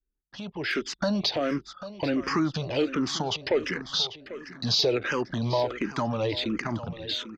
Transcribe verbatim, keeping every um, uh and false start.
People should spend time on improving open source projects instead of helping market-dominating companies.